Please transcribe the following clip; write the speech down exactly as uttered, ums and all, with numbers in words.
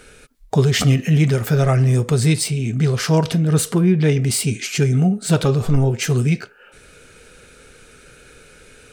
Колишній лідер федеральної опозиції Білл Шортен розповів для ей бі сі, що йому зателефонував чоловік,